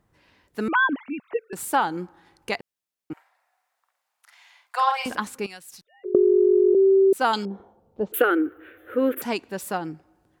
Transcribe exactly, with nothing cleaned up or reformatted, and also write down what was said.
The, the Son gets. God is asking us to. Son, the Son, who'll take the Son?